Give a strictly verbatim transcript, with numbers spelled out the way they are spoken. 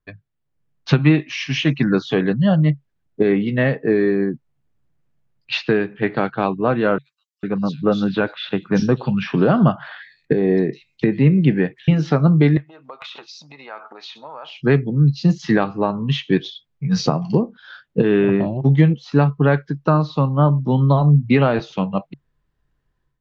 Tabii şu şekilde söyleniyor hani e, yine e, işte P K K'lılar yargılanacak şeklinde konuşuluyor ama e, dediğim gibi insanın belli bir bakış açısı, bir yaklaşımı var ve bunun için silahlanmış bir insan bu. E, Aha. Bugün silah bıraktıktan sonra bundan bir ay sonra